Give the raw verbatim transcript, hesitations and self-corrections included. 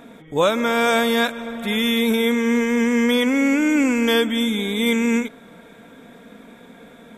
وما يأتيهم من نبي